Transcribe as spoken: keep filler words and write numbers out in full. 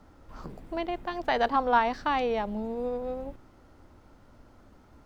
ไม่ได้ตั้งใจจะทำร้ายใครอ่ะมึง